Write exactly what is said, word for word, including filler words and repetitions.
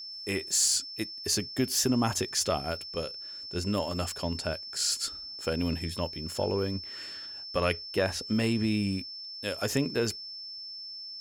it's it, it's a good cinematic start, but there's not enough context for anyone who's not been following. But I guess maybe I think there's